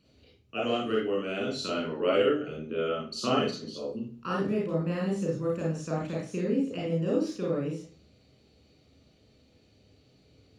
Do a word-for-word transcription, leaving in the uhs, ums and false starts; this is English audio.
I'm Andre Bormanis. I'm a writer and uh, science consultant. Andre Bormanis has worked on the Star Trek series, and in those stories,